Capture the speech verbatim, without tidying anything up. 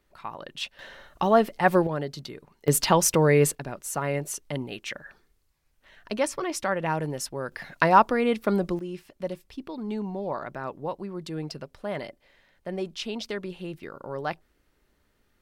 college. All I've ever wanted to do is tell stories about science and nature. I guess when I started out in this work, I operated from the belief that if people knew more about what we were doing to the planet, then they'd change their behavior or elect